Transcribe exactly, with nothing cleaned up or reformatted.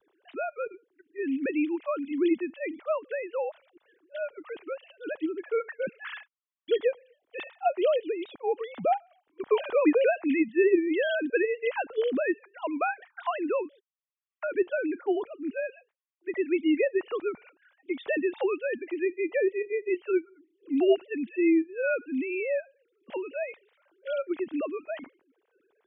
Seven is medieval times you really did take twelve days off uh, for Christmas, unless you were the cook. At the Isley Store bring you back. Well, you certainly do, yeah, but it, it has almost come back, kind of, of its own accord, doesn't it? Because we do get this sort of extended holiday, because it, it goes, it, it, it sort of morphs into uh, the New Year holiday, uh, which is another thing.